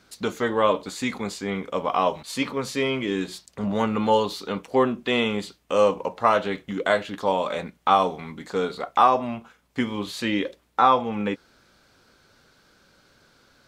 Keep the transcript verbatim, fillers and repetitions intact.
to figure out the sequencing of an album. Sequencing is one of the most important things of a project you actually call an album, because an album, people see album, they